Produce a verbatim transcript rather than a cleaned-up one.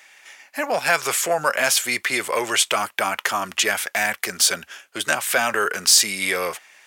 And we'll have the former S V P of Overstock dot com, Jeff Atkinson, who's now founder and C E O of